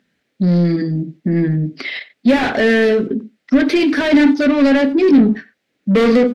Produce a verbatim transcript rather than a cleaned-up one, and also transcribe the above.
Hımm, hımm. Ya, eee, protein kaynakları olarak ne bileyim balık,